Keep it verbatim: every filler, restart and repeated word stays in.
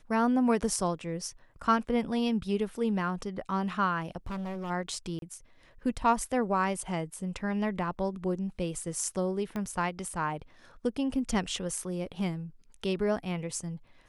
Round them were the soldiers, confidently and beautifully mounted on high upon their large steeds, who tossed their wise heads and turned their dappled wooden faces slowly from side to side, looking contemptuously at him, Gabriel Andersen,